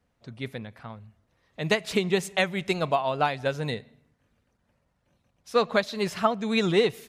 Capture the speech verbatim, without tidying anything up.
to give an account. And that changes everything about our lives, doesn't it? So the question is, how do we live